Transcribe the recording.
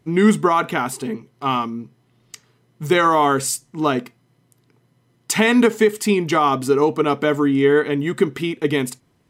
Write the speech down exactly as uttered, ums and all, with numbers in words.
news broadcasting, um, there are like ten to fifteen jobs that open up every year, and you compete against